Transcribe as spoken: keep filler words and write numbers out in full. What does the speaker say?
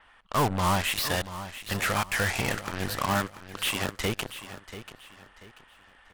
"Oh my," she said, and dropped her hand from his arm which she had taken.